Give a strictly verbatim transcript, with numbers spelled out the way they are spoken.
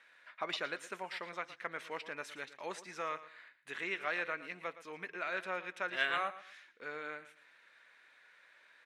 Habe ich ja letzte Woche schon gesagt, ich kann mir vorstellen, dass vielleicht aus dieser Drehreihe dann irgendwas so Mittelalter-ritterlich äh. war. Äh,